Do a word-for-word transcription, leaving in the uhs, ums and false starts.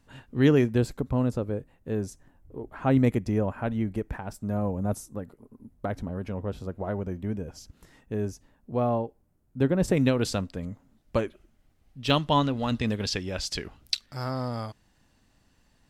really there's components of it is how you make a deal. How do you get past no? And that's like back to my original question is like, why would they do this? Is, well, they're going to say no to something, but jump on the one thing they're going to say yes to. Oh.